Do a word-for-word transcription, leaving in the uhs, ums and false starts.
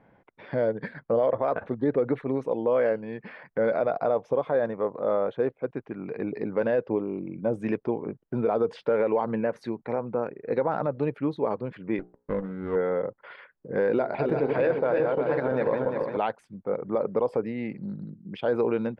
يعني انا اعرف قاعد في البيت واجيب فلوس، الله يعني إيه؟ يعني انا انا بصراحه يعني ببقى شايف حته ال ال البنات والناس دي اللي بتو- بتنزل عايزه تشتغل واعمل نفسي والكلام ده، يا جماعه انا ادوني فلوس وقعدوني في البيت يعني. آه، آه، لا حته الحياه فهي فعلا حاجه ثانيه بقى خالص، بالعكس انت لا الدراسه دي م- مش عايز اقول ان انت